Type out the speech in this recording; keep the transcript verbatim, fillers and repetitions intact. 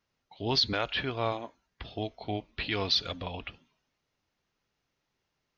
Großmärtyrer Prokopios erbaut.